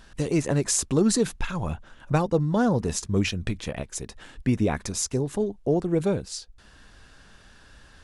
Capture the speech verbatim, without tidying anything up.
There is an explosive power about the mildest motion picture exit, be the actor skillful or the reverse.